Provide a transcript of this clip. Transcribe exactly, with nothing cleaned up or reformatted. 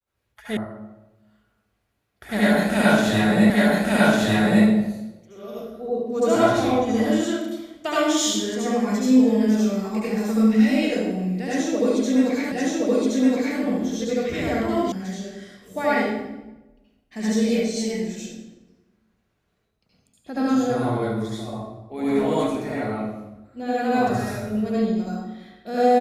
佩尔佩尔是谁啊？佩尔佩尔是谁啊？呃，我我知道他超级但就是当时叫什么进宫的时候，然后给他分配的宫女，但是我一直没有看，但是我一直没有看懂，就是这个佩儿到底还是坏人，还是眼线，就是他当时。那我也不知道，我有点忘记佩尔了。那那我再问你一个，呃，